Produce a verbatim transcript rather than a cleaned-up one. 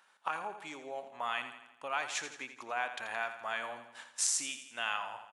I hope you won't mind, but I should be glad to have my own seat now.